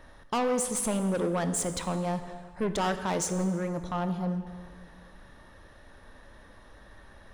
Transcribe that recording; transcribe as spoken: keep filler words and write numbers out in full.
Always the same, little one, said Tonya, her dark eyes lingering upon him.